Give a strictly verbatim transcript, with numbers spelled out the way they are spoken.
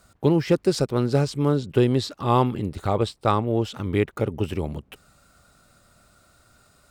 کنۄہ شیتھ تہٕ ستۄنزاہ ہَس منٛز دوٚیمِس عام اِنتِخابس تام اوس امبیڈکر گُزریومُت۔